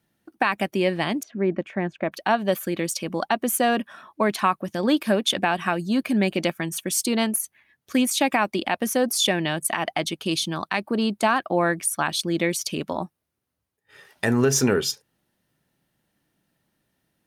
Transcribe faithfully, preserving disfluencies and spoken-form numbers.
back at the event, read the transcript of this Leaders Table episode, or talk with a Lee coach about how you can make a difference for students, please check out the episode's show notes at educationalequity.org slash leaders table. And listeners,